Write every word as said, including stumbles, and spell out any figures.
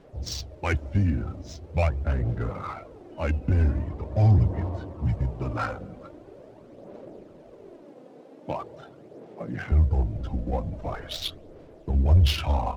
My fears, my anger, I buried all of it within the land. But I held on to one vice, the one charm